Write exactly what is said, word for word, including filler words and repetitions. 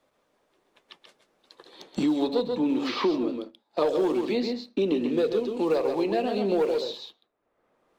Yewweḍ-d unekcum aɣurbiz, inelmaden ur ṛwin ara imuras.